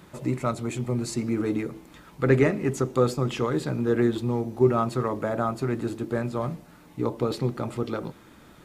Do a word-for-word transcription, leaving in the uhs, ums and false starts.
the transmission from the C B radio. But again, it's a personal choice and there is no good answer or bad answer. It just depends on your personal comfort level.